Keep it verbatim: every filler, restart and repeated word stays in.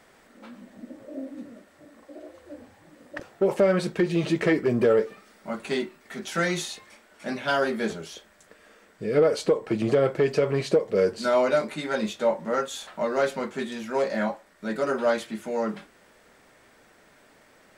What families of pigeons do you keep then, Derek? I keep Catrice and Harry Vizers. Yeah, how about stock pigeons? You don't appear to have any stock birds? No, I don't keep any stock birds. I race my pigeons right out. They got to race before I